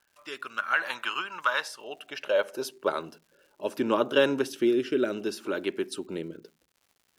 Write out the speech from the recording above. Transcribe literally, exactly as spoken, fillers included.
diagonal ein grün-weiß-rot gestreiftes Band, auf die nordrhein-westfälische Landesflagge Bezug nehmend.